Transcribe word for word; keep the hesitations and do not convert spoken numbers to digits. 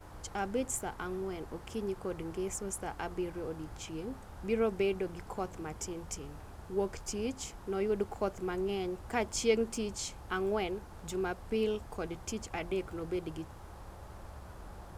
Tich Abich saa ang'wen okinyi kod Ngeso saa abiriyo odiechieng' biro bedo gi koth matin tin. Wuok tich noyud koth mang'eny ka chieng' tich ang'wen, jumapil kod tich adek nobed gi